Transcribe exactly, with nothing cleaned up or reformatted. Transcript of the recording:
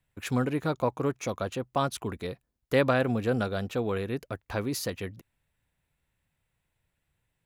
लक्ष्मण रेखा cockroach चॉकाचे पांच कुडके, तेभायर म्हज्या नगांच्या वळेरेंत अठ्ठावीस सॅचॅट दी.